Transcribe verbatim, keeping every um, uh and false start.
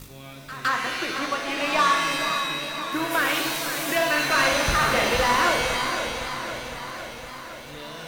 อ่านหนังสือพิมพ์วันนี้หรือยังรู้ไหมเรื่องนั้นไปผ่านใหญ่ไปแล้ว